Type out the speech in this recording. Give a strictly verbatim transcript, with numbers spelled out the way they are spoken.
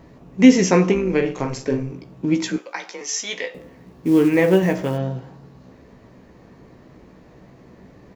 This is something very constant, which I can see that you will never have a